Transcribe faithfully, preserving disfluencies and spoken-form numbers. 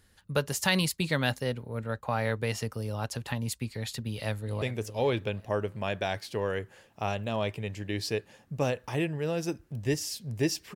But this tiny speaker method would require basically lots of tiny speakers to be everywhere. I think that's always been part of my backstory. Uh, now I can introduce it. But I didn't realize that this this